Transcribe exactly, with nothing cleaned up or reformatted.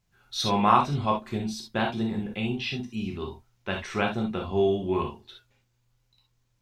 saw Martin Hopkins battling an ancient evil that threatened the whole world.